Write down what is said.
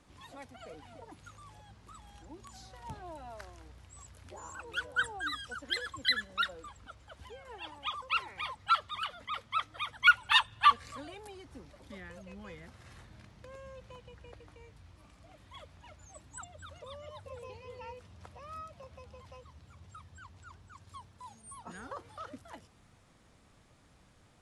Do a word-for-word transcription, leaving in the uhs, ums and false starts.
Zwarte teentje. Goed zo. Ja, dat rinkje vinden we leuk. Ja, kom maar. We glimmen je toe. Ja, mooi hè. Kijk, kijk, kijk, kijk, kijk. Nou?